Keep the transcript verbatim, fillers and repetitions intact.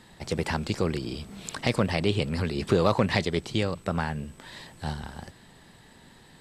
อาจจะไปทำที่เกาหลีให้คนไทยได้เห็นเกาหลีเผื่อว่าคนไทยจะไปเที่ยวประมาณ